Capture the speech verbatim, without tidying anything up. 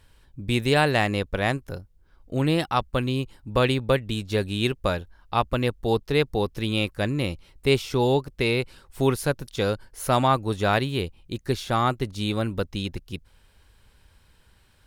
विदेआ लैने परैंत्त, उ'नें अपनी बड़ी बड्डी जगीर पर अपने पोतरे-पोतरियें कन्नै ते शौक ते फुरसत च समां गुजारियै इक शांत जीवन बतीत कीता।